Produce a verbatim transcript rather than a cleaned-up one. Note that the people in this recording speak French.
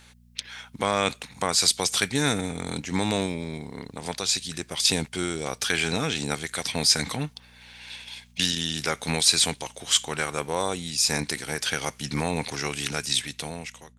Bah, t- bah, ça se passe très bien. euh, Du moment où l'avantage c'est qu'il est parti un peu à très jeune âge, il avait quatre ans, cinq ans. Puis il a commencé son parcours scolaire là-bas, il s'est intégré très rapidement. Donc aujourd'hui il a dix-huit ans, je crois.